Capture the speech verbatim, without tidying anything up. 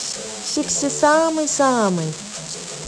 фикси самый самый